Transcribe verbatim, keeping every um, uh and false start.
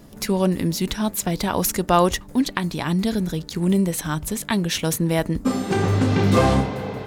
Touren im Südharz weiter ausgebaut und an die anderen Regionen des Harzes angeschlossen werden.